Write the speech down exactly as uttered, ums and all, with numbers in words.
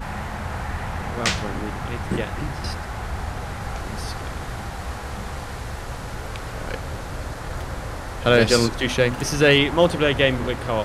Well, we need to get east. Hello, gentlemen, it's Duchesne. This is a multiplayer game with co-op.